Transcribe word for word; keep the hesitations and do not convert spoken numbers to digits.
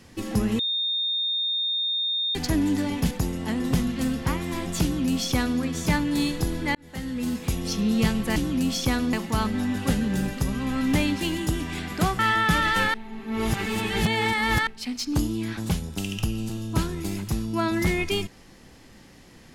成对，恩恩爱爱，情侣相偎相依难分离。夕阳在情侣相爱黄昏里多美丽，多爱。想起你呀，往日往日的。